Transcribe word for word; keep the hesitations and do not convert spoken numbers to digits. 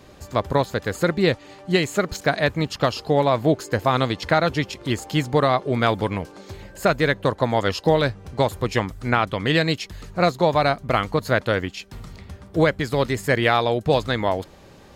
prosvete Srbije je i srpska etnička škola Vuk Stefanović Karadžić iz Kizbora u Melbourneu. Sa direktorkom ove škole, gospođom Nadom Miljanić, razgovara Branko Cvetojević. U epizodi serijala Upoznajmo Austriju.